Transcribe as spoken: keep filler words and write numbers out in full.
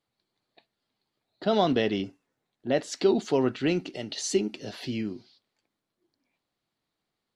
Come on, Betty, let's go for a drink and sing a few.